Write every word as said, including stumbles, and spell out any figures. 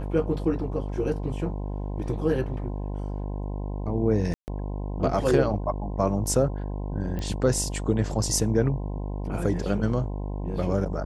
Tu peux contrôler ton corps, tu restes conscient, mais ton corps il répond plus. Ah ouais. Bah après, en, par- en parlant de ça, euh, je sais pas si tu connais Francis Ngannou, le Ah, bien fighter sûr. M M A. Bien Bah sûr. voilà, bah